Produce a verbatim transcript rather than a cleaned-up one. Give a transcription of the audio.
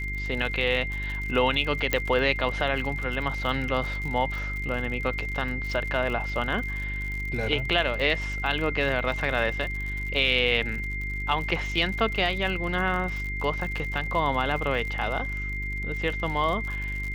sino que lo único que te puede causar algún problema son los mobs, los enemigos que están cerca de la zona. Claro. Y claro, es algo que de verdad se agradece. Eh, aunque siento que hay algunas cosas que están como mal aprovechadas, de cierto modo.